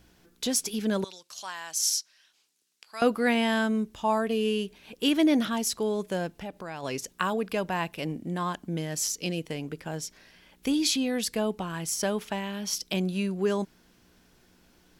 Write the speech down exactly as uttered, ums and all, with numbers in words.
just even a little class program, party, even in high school, the pep rallies, I would go back and not miss anything because these years go by so fast and you will